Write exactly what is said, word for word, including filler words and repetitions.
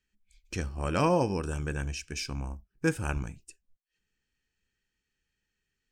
که حالا آوردم بدمش به شما. بفرمایید.